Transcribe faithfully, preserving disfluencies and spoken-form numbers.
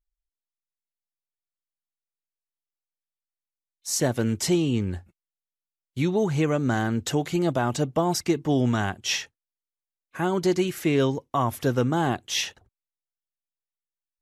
seventeen. You will hear a man talking about a basketball match. How did he feel after the match?